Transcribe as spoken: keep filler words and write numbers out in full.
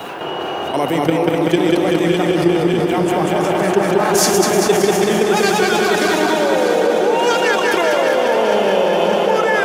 Ela vem pelo pelo direito, vai ter que